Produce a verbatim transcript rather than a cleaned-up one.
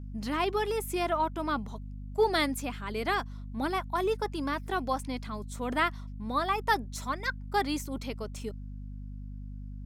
ड्राइभरले सेयर अटोमा भक्कु मान्छे हालेर मलाई अलिकति मात्र बस्ने ठाउँ छोड्दा मलाई त झनक्क रिस उठेको थियो।